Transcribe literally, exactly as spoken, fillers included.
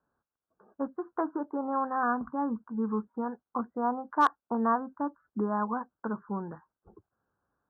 Esta especie tiene una amplia distribución oceánica en hábitats de aguas profundas.